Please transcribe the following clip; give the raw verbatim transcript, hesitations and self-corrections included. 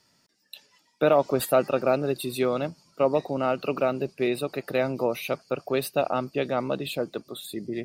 Però quest'altra grande decisione provoca un altro grande peso che crea angoscia per questa ampia gamma di scelte possibili.